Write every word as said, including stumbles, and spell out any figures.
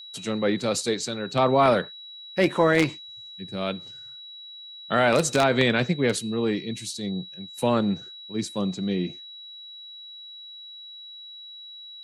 Joined by Utah State Senator Todd Weiler. Hey, Corey. Hey, Todd. All right, let's dive in. I think we have some really interesting and fun, at least fun to me,